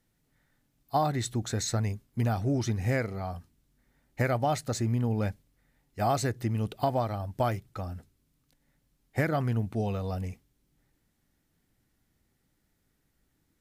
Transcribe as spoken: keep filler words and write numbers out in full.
Ahdistuksessani minä huusin Herraa. Herra vastasi minulle ja asetti minut avaraan paikkaan. Herra minun puolellani.